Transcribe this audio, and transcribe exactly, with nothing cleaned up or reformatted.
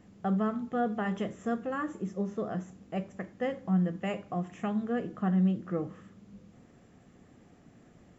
A bumper budget surplus is also expected on the back of stronger economic growth